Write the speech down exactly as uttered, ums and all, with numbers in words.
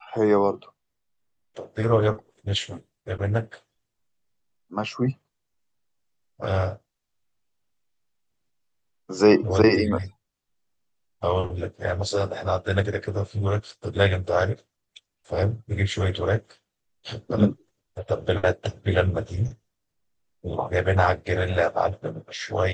هي برضه. طب ايه رأيك نشوي جايب منك؟ مشوي. آه. زي زي ايه نودي. مثلا؟ اقول لك يعني مثلا احنا عندنا كده كده في وراك في الثلاجة انت عارف. فاهم، نجيب شوية وراك، خد بالك، مم. نتبلها التتبيلة المتينة، ونروح جايبينها على الجريل يا معلم شوية